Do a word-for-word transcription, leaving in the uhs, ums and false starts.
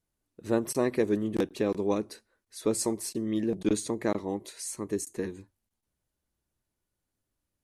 vingt-cinq avenue de la Pierre Droite, soixante-six mille deux cent quarante Saint-Estève